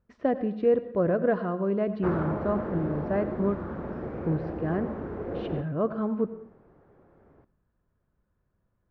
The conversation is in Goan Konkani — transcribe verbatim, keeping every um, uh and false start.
सातीचेर परग्रहावयल्या जिवांचो हल्लो जायत म्हूण हुस्क्यान शेळो घाम फुट्टा.